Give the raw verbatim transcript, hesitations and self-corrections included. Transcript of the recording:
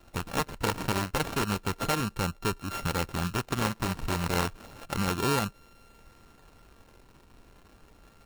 szeretnék beszélni egy szerintem több ismeretlen dokumentumfilmről, ami egy olyan